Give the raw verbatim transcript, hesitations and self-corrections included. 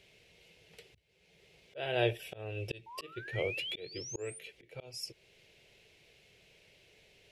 But I found it difficult to get work because